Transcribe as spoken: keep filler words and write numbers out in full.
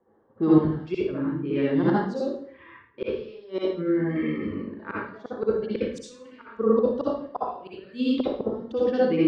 con G avanti e allenazzo, e mh, ha lasciato delle lezioni, ha prodotto, ho ribadito quanto già detto